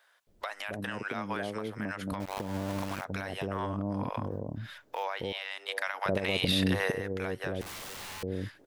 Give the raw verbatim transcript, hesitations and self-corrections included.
Bañarte en un lago es más o menos como, como la playa, ¿no? O, o allí en Nicaragua tenéis eh, playas.